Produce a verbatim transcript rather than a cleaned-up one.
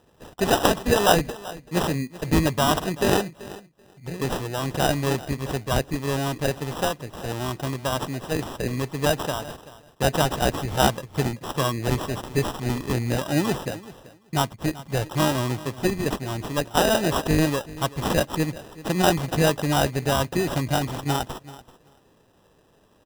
Because I feel like, listen, being a Boston fan, there was a long time where people said black people don't want to play for the Celtics. They don't want to come to Boston and play. Same with the Red Sox. Red Sox actually have a pretty strong racist history in their ownership. Not the, the current owners, but previous ones. So, like, I understand what, how perception. Sometimes you can't deny the dog, too. Sometimes it's not